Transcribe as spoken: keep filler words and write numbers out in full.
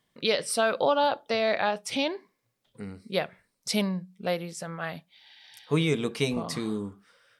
Yeah, so all up there are ten. Mm. Yeah, ten ladies in my... Who are you looking oh. to